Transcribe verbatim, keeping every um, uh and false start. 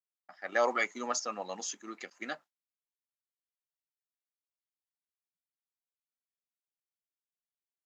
اخليها ربع كيلو مثلا ولا نص كيلو يكفينا؟